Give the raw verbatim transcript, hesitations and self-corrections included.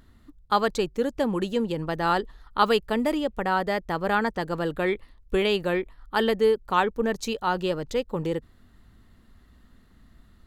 அவற்றைத் திருத்த முடியும் என்பதால், அவை கண்டறியப்படாத தவறான தகவல்கள், பிழைகள் அல்லது காழ்ப்புணர்ச்சி ஆகியவற்றைக் கொண்டிருக்கலாம்.